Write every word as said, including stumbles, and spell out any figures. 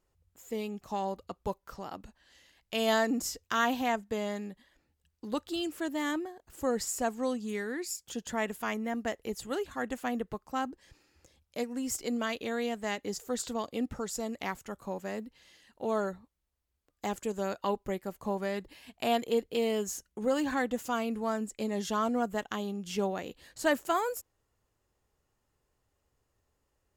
thing called a book club. And I have been looking for them for several years to try to find them, but it's really hard to find a book club, at least in my area, that is, first of all, in person after COVID or after the outbreak of COVID. And it is really hard to find ones in a genre that I enjoy. So I found